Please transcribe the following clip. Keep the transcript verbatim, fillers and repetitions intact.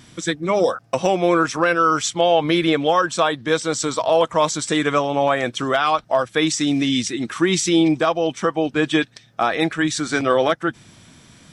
was ignored. Homeowners, renters, small, medium, large-sized businesses all across the state of Illinois and throughout are facing these increasing double, triple-digit uh, increases in their electric